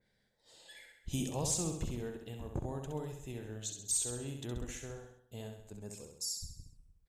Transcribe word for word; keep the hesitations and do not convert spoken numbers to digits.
He also appeared in repertory theatres in Surrey, Derbyshire and the Midlands.